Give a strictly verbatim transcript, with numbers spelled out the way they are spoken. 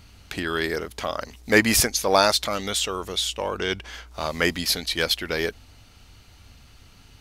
period of time. Maybe since the last time this service started, uh, maybe since yesterday at